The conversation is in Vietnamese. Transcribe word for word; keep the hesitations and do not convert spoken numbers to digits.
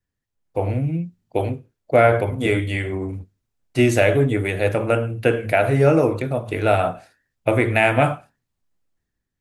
cũng cũng qua cũng nhiều nhiều chia sẻ của nhiều vị thầy tâm linh trên cả thế giới luôn chứ không chỉ là ở Việt Nam á.